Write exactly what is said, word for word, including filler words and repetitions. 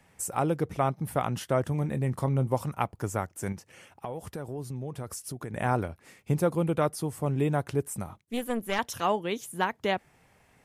dass alle geplanten Veranstaltungen in den kommenden Wochen abgesagt sind. Auch der Rosenmontagszug in Erle. Hintergründe dazu von Lena Klitzner. Wir sind sehr traurig, sagt der